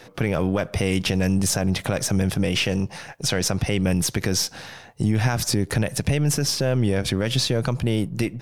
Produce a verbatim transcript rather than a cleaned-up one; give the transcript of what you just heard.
putting up a web page and then deciding to collect some information, sorry, some payments, because you have to connect the payment system, you have to register your company. Did